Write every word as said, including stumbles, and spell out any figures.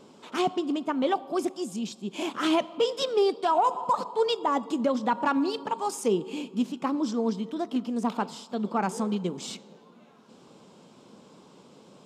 Arrependimento é a melhor coisa que existe. Arrependimento é a oportunidade que Deus dá para mim e para você de ficarmos longe de tudo aquilo que nos afasta do coração de Deus.